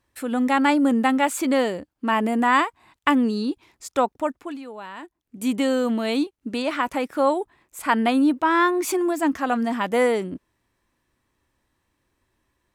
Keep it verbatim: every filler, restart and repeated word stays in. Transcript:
थुलुंगानाय मोनदांगासिनो मानोना आंनि स्ट'क प'र्टफ'लिय'आ दिदोमै बे हाथाइखौ सान्नायनि बांसिन मोजां खालामनो हादों।